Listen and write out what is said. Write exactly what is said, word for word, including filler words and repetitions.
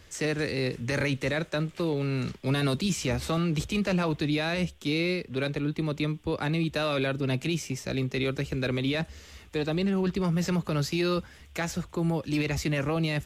ser eh, de reiterar tanto un, una noticia. Son distintas las autoridades que durante el último tiempo han evitado hablar de una crisis al interior de Gendarmería, pero también en los últimos meses hemos conocido casos como liberación errónea de